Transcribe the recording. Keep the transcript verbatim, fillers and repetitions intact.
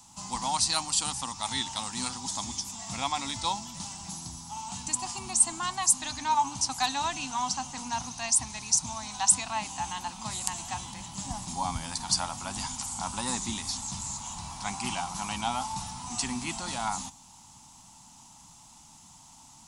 Pues vamos a ir al Museo del Ferrocarril, que a los niños les gusta mucho. ¿Verdad, Manolito? Este fin de semana espero que no haga mucho calor y vamos a hacer una ruta de senderismo en la Sierra de Tana, en Alcoy, en Alicante. Buah, me voy a descansar a la playa, a la playa de Piles. Tranquila, o sea, no hay nada. Un chiringuito y a...